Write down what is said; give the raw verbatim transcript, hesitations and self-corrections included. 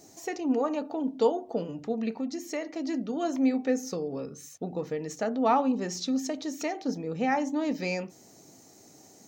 A cerimônia contou com um público de cerca de duas mil pessoas. O governo estadual investiu setecentos mil reais no evento.